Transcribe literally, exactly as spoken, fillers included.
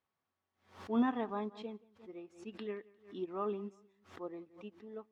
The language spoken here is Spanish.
Una revancha entre Ziggler y Rollins por el título